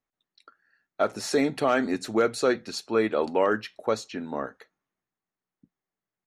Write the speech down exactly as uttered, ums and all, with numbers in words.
At the same time its website displayed a large question mark.